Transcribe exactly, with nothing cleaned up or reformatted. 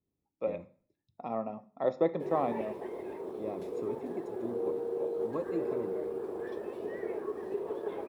But yeah. I don't know. I respect him trying though. Yeah. So if he gets blue point, what they kind of